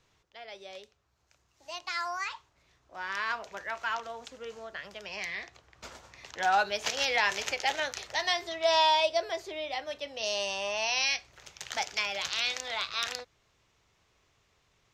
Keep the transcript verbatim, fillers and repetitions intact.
Đây là gì? Rau câu ấy. Wow, một bịch rau câu luôn. Suri mua tặng cho mẹ hả? Rồi mẹ sẽ nghe rồi, mẹ sẽ cảm ơn. Cảm ơn Suri, cảm ơn Suri đã mua cho mẹ. Bịch này là ăn là ăn